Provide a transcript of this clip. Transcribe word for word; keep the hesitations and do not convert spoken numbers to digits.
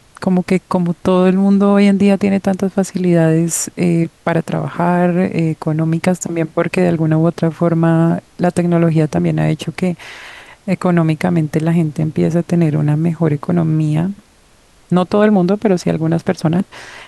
Como que como todo el mundo hoy en día tiene tantas facilidades eh, para trabajar, eh, económicas también, porque de alguna u otra forma la tecnología también ha hecho que económicamente la gente empiece a tener una mejor economía. No todo el mundo, pero sí algunas personas.